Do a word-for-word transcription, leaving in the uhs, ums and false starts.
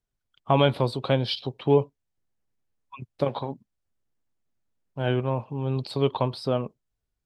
haben einfach so keine Struktur. Dann kommt, ja genau, und wenn du zurückkommst, dann